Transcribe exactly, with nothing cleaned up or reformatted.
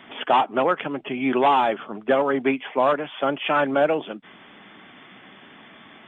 Scott Miller coming to you live from Delray Beach, Florida, Sunshine Meadows, and